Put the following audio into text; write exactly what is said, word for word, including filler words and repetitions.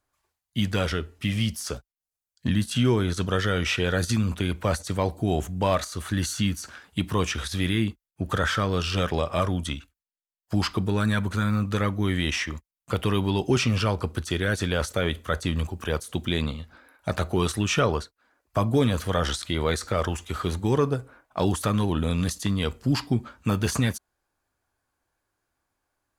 И даже певица. Литье, изображающее разинутые пасти волков, барсов, лисиц и прочих зверей, украшало жерла орудий. Пушка была необыкновенно дорогой вещью, которую было очень жалко потерять или оставить противнику при отступлении. А такое случалось. Погонят вражеские войска русских из города, а установленную на стене пушку надо снять